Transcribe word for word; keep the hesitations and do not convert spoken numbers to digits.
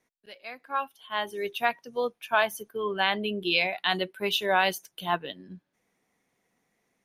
The aircraft has a retractable tricycle landing gear and a pressurized cabin.